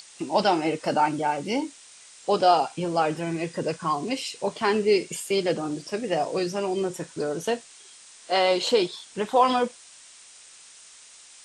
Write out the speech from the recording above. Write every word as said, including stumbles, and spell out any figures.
O da Amerika'dan geldi. O da yıllardır Amerika'da kalmış. O kendi isteğiyle döndü tabii de. O yüzden onunla takılıyoruz hep. Ee, şey, Reformer